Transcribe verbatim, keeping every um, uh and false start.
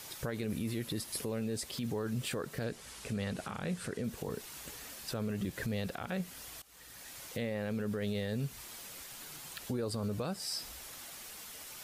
It's probably going to be easier just to learn this keyboard shortcut, Command I for import. So I'm going to do Command I, and I'm going to bring in Wheels on the Bus.